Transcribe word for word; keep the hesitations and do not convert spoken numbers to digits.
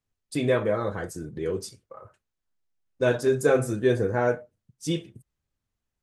尽量不要让孩子留级嘛。那就这样子变成他基